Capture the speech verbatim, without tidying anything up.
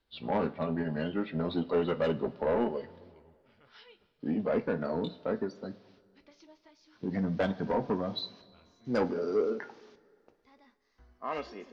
Smart, trying to be a manager. She knows these players are about to go pro. Like, see, Viker knows. Viker's like, we're gonna benefit both of us. No good. Honestly,